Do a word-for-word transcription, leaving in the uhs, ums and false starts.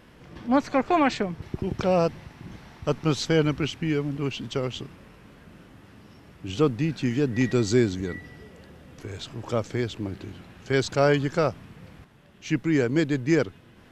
Moskva kommer som? Kuka atmosferën për shtëpi më duhet të qashë. Çdo ditë që vjen ditë e zezë vjen. Fes, ku ka fes më këtu. Fes ka e që ka. Shqipëria me dhe djerë.